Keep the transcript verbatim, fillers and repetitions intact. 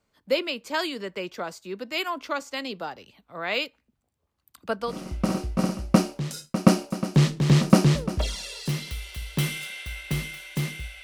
They may tell you that they trust you, but they don't trust anybody, all right? But they'll...